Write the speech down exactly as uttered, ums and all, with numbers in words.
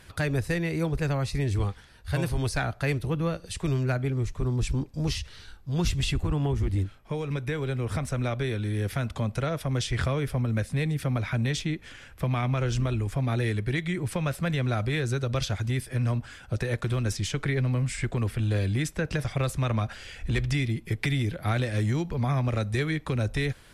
قائمة ثانية يوم ثلاثة وعشرين جوان. خلينا نفهموا ساعة قائمة غدوة شكون هم اللاعبين وشكون مش مش مش باش يكونوا موجودين. هو المداول انه الخمسه ملاعبيه اللي فاند كونترا، فما الشيخاوي، فما المثناني، فما الحناشي، فما عمر الجمل، وفما علي البريقي، وفما ثمانيه ملاعبيه زاد برشا حديث انهم تاكدوا لنا سي شكري انهم مش يكونوا في الليسته. ثلاثه حراس مرمى البديري، كرير، علي ايوب، معاهم الرداوي، كوناتي،